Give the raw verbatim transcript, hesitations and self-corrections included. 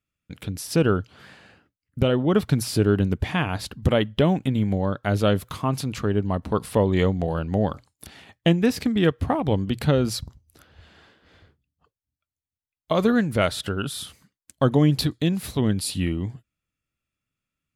consider that I would have considered in the past, but I don't anymore as I've concentrated my portfolio more and more. And this can be a problem because other investors are going to influence you